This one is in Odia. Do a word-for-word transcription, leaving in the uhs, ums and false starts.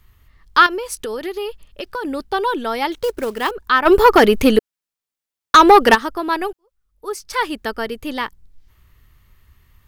ଆମେ ଷ୍ଟୋରରେ ଏକ ନୂତନ ଲୟାଲ୍ଟି ପ୍ରୋଗ୍ରାମ ଆରମ୍ଭ କରିଥିଲୁ, ଆମ ଗ୍ରାହକମାନଙ୍କୁ ଉତ୍ସାହିତ କରିଥିଲା।